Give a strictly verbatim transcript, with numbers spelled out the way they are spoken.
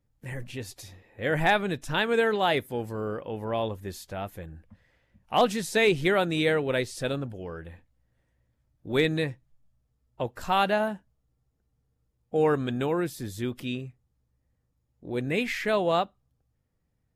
they're just, they're having a time of their life over, over all of this stuff. And I'll just say here on the air what I said on the board. When Okada or Minoru Suzuki, when they show up